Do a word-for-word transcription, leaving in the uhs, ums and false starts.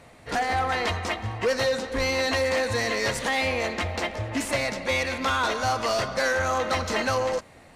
Harry, with his pennies in his hand, he said, Betty's my lover, girl, don't you know?